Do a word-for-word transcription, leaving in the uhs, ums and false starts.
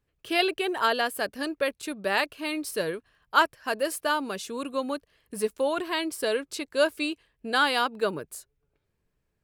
کھیلہِ کٮ۪ن اعلیٰ سطحن پٮ۪ٹھ چھُ بیک ہینڈ سرو اتھ حدس تام مشہوٗر گوٚمُت زِ فور ہینڈ سرو چھِ کٲفی نایاب گٔمٕژ۔